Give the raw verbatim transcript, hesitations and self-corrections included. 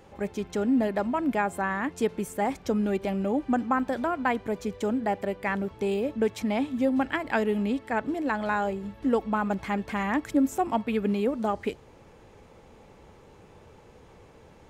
ประชาชนในดัมบอนกาซาเจียปิเซจมนุยแตงนู้มันบานเตอร์ดอได้ประชาชนได้ตระการนุเตโดยเฉพาะยังมันอาจเอาเรื่องนี้การเมียนหลังเลยโลกบามันทำท้าขยมส้มอมปีวันนิ้วดอกเพีย